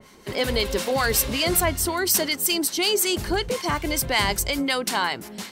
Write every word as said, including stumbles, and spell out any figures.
An imminent divorce, the inside source said it seems Jay-Z could be packing his bags in no time.